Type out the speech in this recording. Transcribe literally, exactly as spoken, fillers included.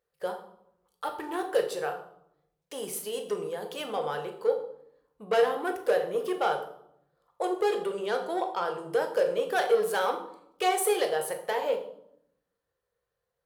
کا اپنا کچرا تیسری دنیا کے ممالک کو برآمد کرنے کے بعد ان پر دنیا کو آلودہ کرنے کا الزام کیسے لگا سکتا ہے؟